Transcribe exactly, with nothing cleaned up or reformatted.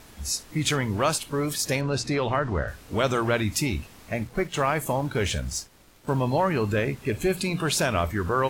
featuring rust-proof stainless steel hardware, weather-ready teak, and quick-dry foam cushions. For Memorial Day, get fifteen percent off your Burrow